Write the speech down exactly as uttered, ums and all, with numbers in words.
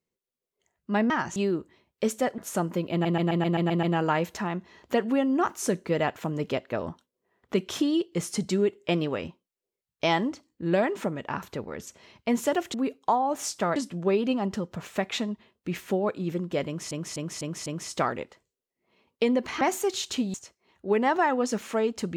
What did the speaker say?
My mask you is that something in a, in, a, in, a, in a lifetime that we're not so good at from the get-go. The key is to do it anyway and learn from it afterwards, instead of we all start just waiting until perfection before even getting sing, sing, sing, sing started. In the passage to you, whenever I was afraid to be